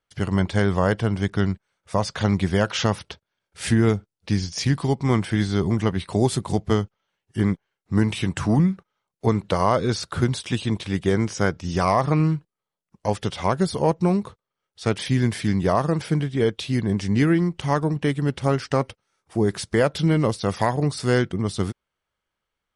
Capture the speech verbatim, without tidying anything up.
experimentell weiterentwickeln, was kann Gewerkschaft für diese Zielgruppen und für diese unglaublich große Gruppe in München tun. Und da ist künstliche Intelligenz seit Jahren auf der Tagesordnung. Seit vielen, vielen Jahren findet die I T- und Engineering-Tagung der I G Metall statt, wo Expertinnen aus der Erfahrungswelt und aus der